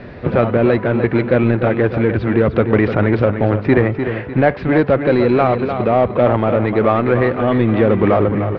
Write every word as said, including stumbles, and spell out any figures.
साथ bell icon पे click कर लें ताकि ऐसी लेटेस्ट वीडियो आप तक बड़ी आसानी के साथ पहुंचती रहे। नेक्स्ट वीडियो तक के लिए अल्लाह हाफ़िज़, खुदा आपका हमारा निगहबान रहे। आमीन या रब्बुल आलमीन।